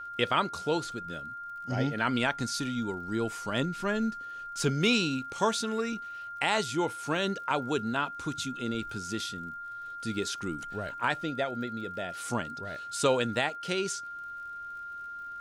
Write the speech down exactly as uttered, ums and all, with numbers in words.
if I'm close with them, right, mm-hmm. and I mean, I consider you a real friend, friend, to me, personally, as your friend, I would not put you in a position to get screwed. Right. I think that would make me a bad friend. Right. So in that case,